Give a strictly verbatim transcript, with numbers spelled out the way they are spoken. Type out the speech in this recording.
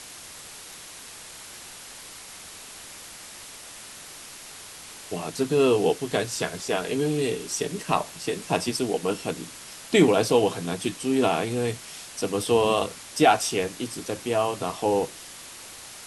哇，这个我不敢想象，因为显卡显卡其实我们很，对我来说我很难去追啦，因为怎么说，价钱一直在飙，然后